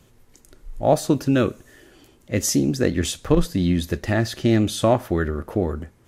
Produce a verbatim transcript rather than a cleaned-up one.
Also to note, it seems that you're supposed to use the Tascam software to record.